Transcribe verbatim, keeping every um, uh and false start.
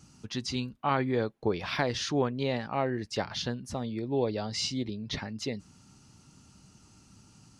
至今二月癸亥朔廿二日甲申，葬于洛阳西陵禅见。